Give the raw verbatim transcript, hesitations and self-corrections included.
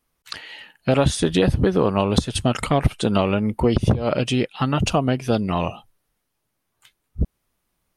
Yr astudiaeth wyddonol o sut mae'r corff dynol yn gweithio ydy anatomeg ddynol.